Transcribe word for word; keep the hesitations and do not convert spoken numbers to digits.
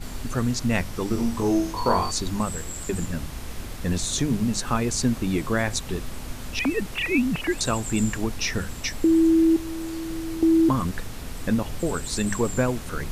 from his neck the little gold cross his mother had given him, and as soon as Hyacinthia grasped it, she had changed herself into a church monk and the horse into a belfry.